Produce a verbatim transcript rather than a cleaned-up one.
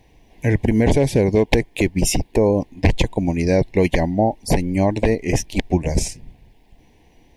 El primer sacerdote que visitó dicha comunidad lo llamó "Señor de Esquipulas".